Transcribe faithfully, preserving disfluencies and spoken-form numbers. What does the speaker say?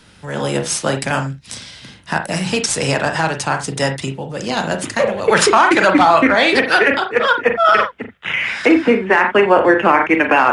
really. It's like, um, how, I hate to say how to, how to talk to dead people, but yeah, that's kind of what we're talking about, right? It's exactly what we're talking about.